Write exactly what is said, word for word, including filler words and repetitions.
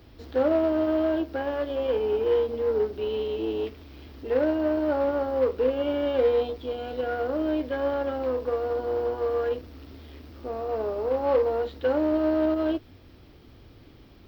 Estoy по-любви, любителей дорогой, холостой.